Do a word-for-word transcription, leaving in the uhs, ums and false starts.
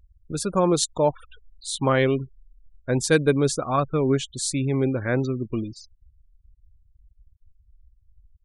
Mister Thomas coughed, smiled, and said that Mister Arthur wished to see him in the hands of the police.